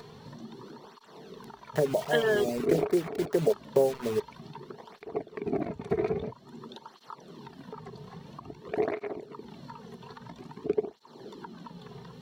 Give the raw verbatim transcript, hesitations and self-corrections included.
Hay bỏ ừ. cái, cái, cái, cái bột tôm mà